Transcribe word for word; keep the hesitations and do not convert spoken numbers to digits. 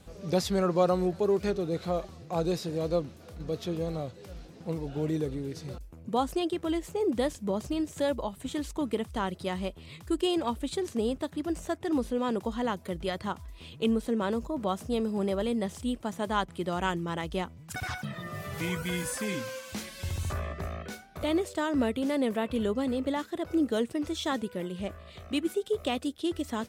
दस मिनट बाद हम ऊपर उठे तो देखा आधे से ज़्यादा बच्चे जो है ना उनको गोली लगी हुई थी। बोस्निया की पुलिस ने दस बोस्नियन सर्ब ऑफिशियल्स को गिरफ्तार किया है क्योंकि इन ऑफिशियल्स ने तकरीबन सत्तर मुसलमानों को हलाक कर दिया था। इन मुसलमानों को बोस्निया में होने वाले नस्ली फसादात के दौरान मारा गया। बीबीसी टेनिस स्टार मार्टिना नेवराटिलोवा ने बिलाखिर अपनी गर्लफ्रेंड से शादी कर ली है। बीबीसी की कैटी के के साथ